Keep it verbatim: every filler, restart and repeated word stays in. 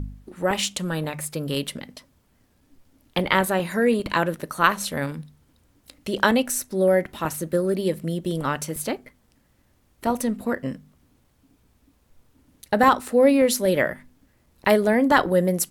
rush to my next engagement. And as I hurried out of the classroom, the unexplored possibility of me being autistic felt important. About four years later, I learned that women's